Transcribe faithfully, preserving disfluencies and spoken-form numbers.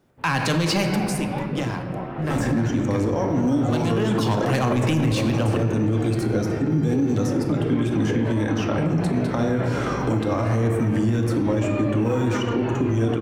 อาจจะไม่ใช่ทุกสิ่งทุกอย่างมันเป็นเรื่องของ priority ในชีวิตเรามันdann wirklich zuerst hinwenden, das ist natürlich eine schwierige Entscheidung zum Teil und da helfen wir zum Beispiel durch strukturierte